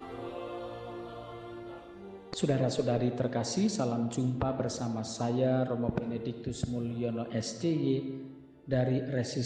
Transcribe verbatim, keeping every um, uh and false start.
Saudara-saudari terkasih, salam jumpa bersama saya Romo Benediktus Mulyono S D Y dari Resisi